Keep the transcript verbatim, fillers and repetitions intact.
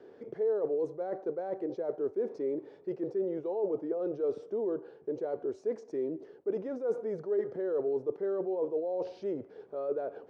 parables back to back in chapter fifteen. He continues on with the unjust steward in chapter sixteen. But he gives us these great parables, the parable of the lost sheep uh, that